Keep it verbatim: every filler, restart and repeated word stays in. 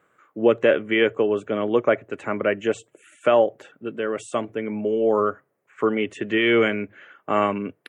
what that vehicle was going to look like at the time, but I just felt that there was something more for me to do. And um,